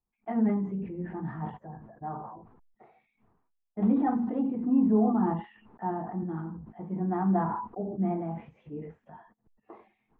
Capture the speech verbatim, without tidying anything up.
en wens ik u van harte welkom. Het lichaam spreekt is niet zomaar uh, een naam. Het is een naam dat op mijn lijf geschreven staat.